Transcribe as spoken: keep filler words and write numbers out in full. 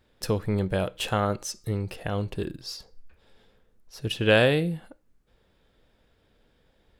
talking about chance encounters. So today,